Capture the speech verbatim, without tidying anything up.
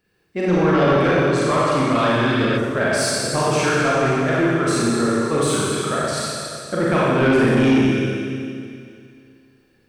In the Word on the Go is brought to you by Media Press, a publisher helping every person grow closer to Christ. Every couple knows they need